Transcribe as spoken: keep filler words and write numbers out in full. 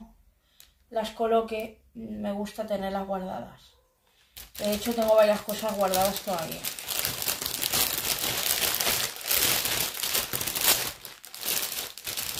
las coloque, me gusta tenerlas guardadas. De hecho, tengo varias cosas guardadas todavía.